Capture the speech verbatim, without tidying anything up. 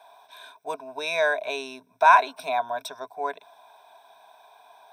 would wear a body camera to record